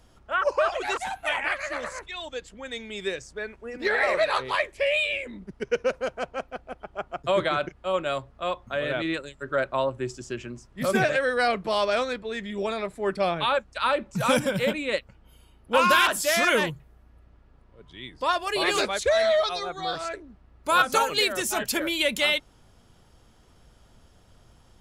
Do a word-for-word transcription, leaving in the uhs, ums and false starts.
Oh, this is my actual skill that's winning me this, man. You're even on my team! Oh, God. Oh, no. Oh, I what immediately happened? regret all of these decisions. You okay. said every round, Bob. I only believe you one out of four times. I, I, I'm an idiot. Well, ah, that's true. It. Oh, jeez. Bob, what are you doing? There's a chair on the run! Bob, don't leave this up to me again!